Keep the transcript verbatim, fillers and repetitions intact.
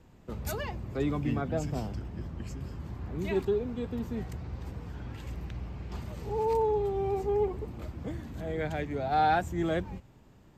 Okay. So you gonna be my Valentine? Let me get three. Let me get three sixty. Ooh. I ain't gonna hype you. I see you later.